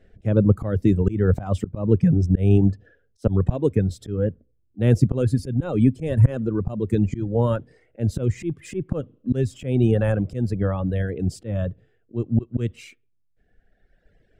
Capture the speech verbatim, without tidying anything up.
Kevin McCarthy, the leader of House Republicans, named some Republicans to it. Nancy Pelosi said, no, you can't have the Republicans you want. And so she she put Liz Cheney and Adam Kinzinger on there instead, w- w- which